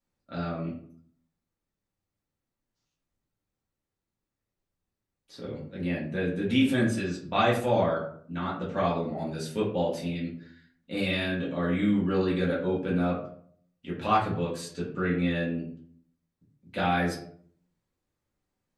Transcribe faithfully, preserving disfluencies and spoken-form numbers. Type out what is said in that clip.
Um, so again, the, the defense is by far not the problem on this football team. And are you really going to open up your pocketbooks to bring in guys